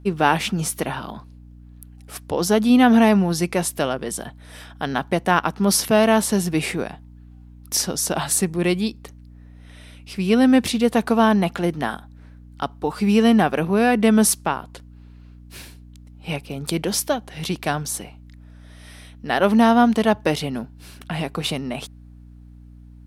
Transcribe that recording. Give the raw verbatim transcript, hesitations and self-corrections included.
i vášní strhal. V pozadí nám hraje muzika z televize a napjatá atmosféra se zvyšuje. Co se asi bude dít? Chvíli mi přijde taková neklidná a po chvíli navrhuje, jdeme spát. Jak jen tě dostat, říkám si. Narovnávám teda peřinu a jakože nechci.